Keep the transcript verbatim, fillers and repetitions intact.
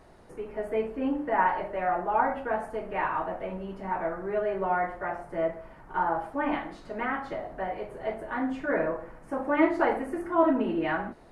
because they think that if they're a large-breasted gal that they need to have a really large-breasted uh, flange to match it, but it's, it's untrue. So flange size, this is called a medium.